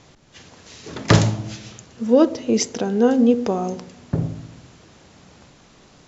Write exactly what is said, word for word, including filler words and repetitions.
вот и страна непал